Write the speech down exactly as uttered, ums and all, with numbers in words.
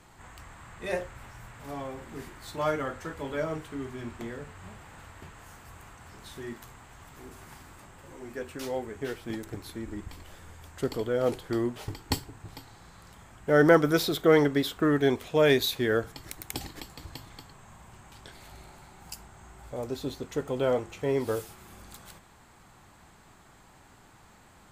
it, uh, we slide our trickle down tube in here. Let's see, let me get you over here so you can see the trickle down tube. Now remember, this is going to be screwed in place here. Uh, this is the trickle down chamber.